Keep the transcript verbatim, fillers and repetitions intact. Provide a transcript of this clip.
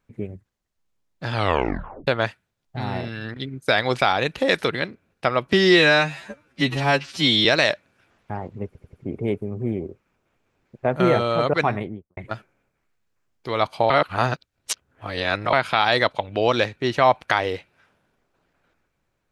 จริงอ้าวใช่ไหมๆใช่อืมยิ่งแสงอุตสาหเนี่ยเท่สุดงั้นสำหรับพี่นะอิทาจิอะแหละใช่เด็กผีเท่จริงพี่แล้วเออพี่แบบชอบตัวละเป็นครไหนอีกไหมนะตัวละครอ่ะอ๋ออย่างนั้นคล้ายๆกับของโบ๊ทเลยพี่ชอบไก่